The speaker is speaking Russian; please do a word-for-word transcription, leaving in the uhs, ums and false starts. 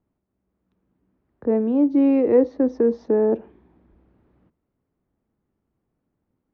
комедии ссср